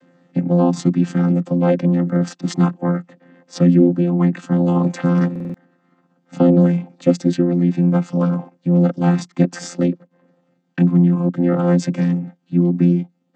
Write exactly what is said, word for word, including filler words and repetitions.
It will also be found that the light in your berths does not work, so you will be awake for a long time. Finally, just as you are leaving Buffalo, you will at last get to sleep, and when you open your eyes again, you will be